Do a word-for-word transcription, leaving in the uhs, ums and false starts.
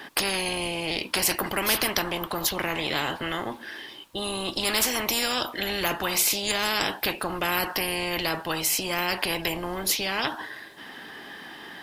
que, que se comprometen también con su realidad, ¿no? Y, y en ese sentido, la poesía que combate, la poesía que denuncia,